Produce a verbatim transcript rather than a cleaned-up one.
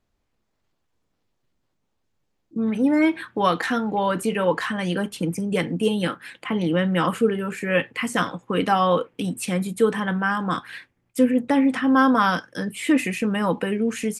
嗯，因为我看过，我记着我看了一个挺经典的电影，它里面描述的就是他想回到以前去救他的妈妈，就是但是他妈妈，嗯，确实是没有被入室